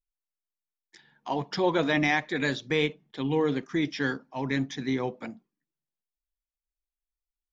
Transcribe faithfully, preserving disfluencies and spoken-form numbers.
Autoga then acted as bait to lure the creature out into the open.